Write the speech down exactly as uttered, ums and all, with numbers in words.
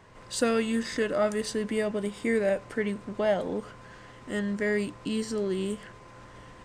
So you should obviously be able to hear that pretty well and very easily.